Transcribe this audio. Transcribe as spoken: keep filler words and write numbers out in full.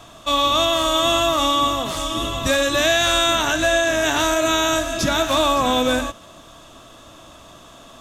دل اهل حرم جوابه